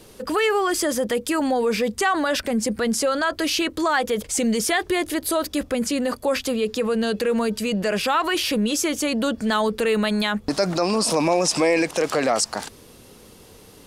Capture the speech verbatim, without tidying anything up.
Як виявилося, за такі умови життя мешканці пенсіонату ще й платять. сімдесят п'ять відсотків пенсійних коштів, які вони отримують від держави, щомісяця йдуть на утримання. Не так давно зламалась моя електроколяска.